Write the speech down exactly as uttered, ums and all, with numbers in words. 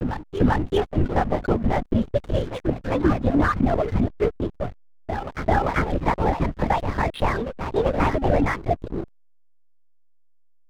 Months, months, years into the coconut made the case with Bernard did not know what kind of fruit these were. So, so Alex settled him for like a hard shell. He decided they were not good to eat.